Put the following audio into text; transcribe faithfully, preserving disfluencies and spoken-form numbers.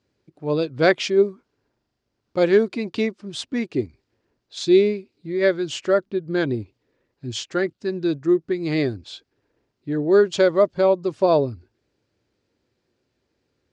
Will it vex you? But who can keep from speaking? See, you have instructed many, and strengthened the drooping hands. Your words have upheld the fallen.